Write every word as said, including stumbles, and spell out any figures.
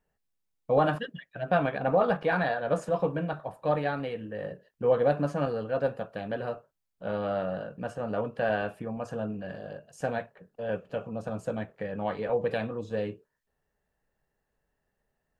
هو انا فاهمك انا فاهمك انا بقول لك يعني انا بس باخد منك افكار يعني ل- لوجبات مثلا للغدا انت بتعملها. آه مثلا لو انت في يوم مثلا آه، سمك، آه بتاكل مثلا سمك آه، نوع ايه او بتعمله ازاي؟